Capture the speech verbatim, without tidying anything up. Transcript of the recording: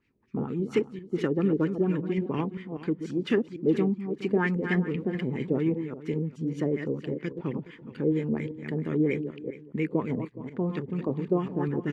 莫伊色接受咗美國之音嘅專訪，佢指出美中之間嘅根本分歧係在於政治制度嘅不同。佢認為近代以嚟，美國人幫助中國好多，但問題